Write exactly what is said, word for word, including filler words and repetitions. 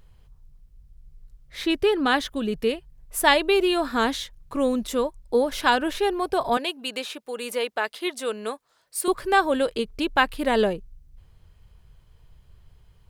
শীতের মাসগুলিতে সাইবেরীয় হাঁস, ক্রৌঞ্চ ও সারসের মতো অনেক বিদেশী পরিযায়ী পাখির জন্য সুখনা হল একটি পাখিরালয়।